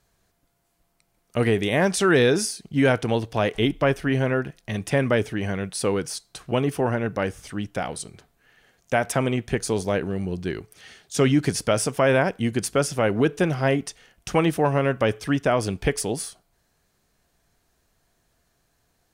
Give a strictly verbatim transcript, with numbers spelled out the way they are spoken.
Okay, the answer is you have to multiply eight by three hundred and ten by three hundred, so it's twenty-four hundred by three thousand. That's how many pixels Lightroom will do. So you could specify that. You could specify width and height, twenty-four hundred by three thousand pixels.